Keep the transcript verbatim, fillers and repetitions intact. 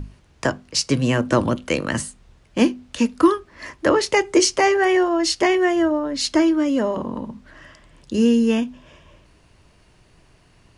としてみようと思っています。え、結婚？どうしたってしたいわよ、したいわよ、したいわよ。いえいえ、